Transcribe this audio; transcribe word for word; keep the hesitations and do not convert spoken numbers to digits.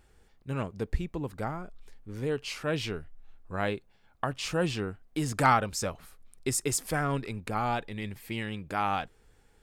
No, no, the people of God, their treasure, right? Our treasure is God himself. It's, it's found in God and in fearing God.